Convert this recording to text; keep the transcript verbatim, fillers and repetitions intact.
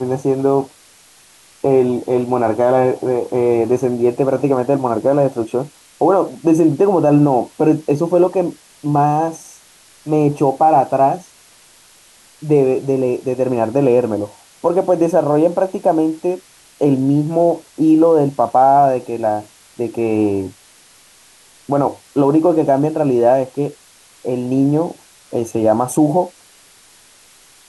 viene siendo el, el monarca de la, de- eh, descendiente prácticamente del monarca de la destrucción. O bueno, descendiente como tal no, pero eso fue lo que más me echó para atrás de, de, le- de terminar de leérmelo. Porque pues desarrollan prácticamente el mismo hilo del papá, de que la, de que, bueno, lo único que cambia en realidad es que el niño eh, se llama Suho